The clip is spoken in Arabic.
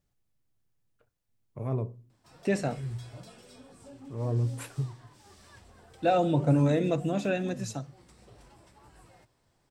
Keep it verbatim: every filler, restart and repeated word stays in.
غلط. تسعة. غلط. لا، هم كانوا يا إما اتناشر يا إما تسعة.